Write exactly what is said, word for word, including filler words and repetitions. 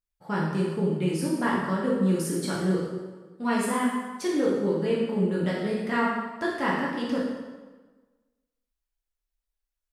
khoản tiền khủng để giúp bạn có được nhiều sự chọn lựa. Ngoài ra, chất lượng của game cùng được đặt lên cao, tất cả các kỹ thuật